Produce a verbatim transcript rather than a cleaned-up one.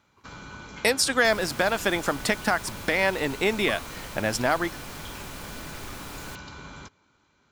Instagram is benefiting from TikTok's ban in India and has now re-